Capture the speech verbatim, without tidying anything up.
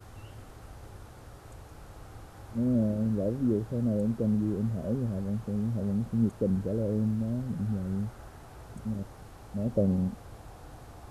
Em gửi ví dụ sau này em cần gì em hỏi thì họ vẫn sẽ họ vẫn sẽ nhiệt tình trả lời em. Nó như vậy. Nó cần